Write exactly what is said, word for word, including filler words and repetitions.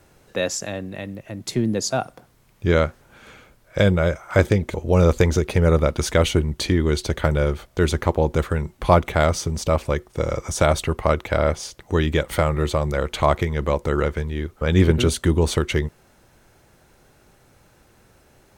this and, and, and tune this up. Yeah. And I, I think one of the things that came out of that discussion too is to kind of, there's a couple of different podcasts and stuff like the, the SaaStr podcast where you get founders on there talking about their revenue, and even mm-hmm. just Google searching